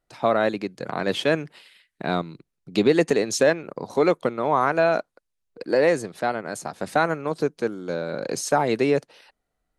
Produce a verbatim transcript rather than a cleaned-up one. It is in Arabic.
انتحار عالي جدا، علشان أم، جبلة الإنسان خلق إن هو على لازم فعلا أسعى. ففعلا نقطة ال- السعي ديت